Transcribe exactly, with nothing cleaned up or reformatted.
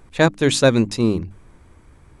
Chapter seventeen.